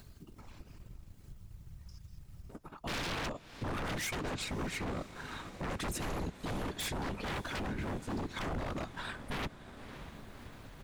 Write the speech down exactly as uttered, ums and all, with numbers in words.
说的是不是我之前也是给我看的时候自己看到的？